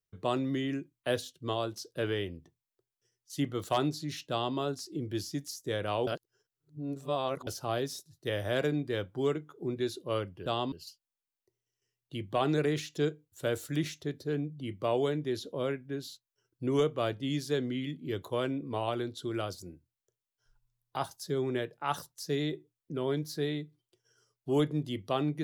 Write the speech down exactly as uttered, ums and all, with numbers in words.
Bannmühl erstmals erwähnt. Sie befand sich damals im Besitz der Rauch, war, das heißt der Herren der Burg und des Ortes. Die Bannrechte verpflichteten die Bauern des Ortes, nur bei dieser Mühle ihr Korn mahlen zu lassen. achtzehnhundertachtzehn neunzehn wurden die Banngesetze